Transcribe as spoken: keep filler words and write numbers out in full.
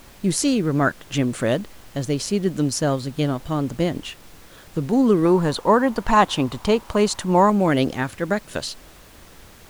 "You see," remarked Jimfred, as they seated themselves again upon the bench, "the Boolooroo has ordered the patching to take place tomorrow morning after breakfast."